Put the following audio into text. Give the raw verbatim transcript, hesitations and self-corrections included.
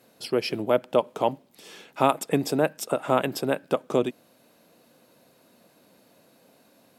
restoration web dot com, Heart Internet at heart internet dot co dot uk.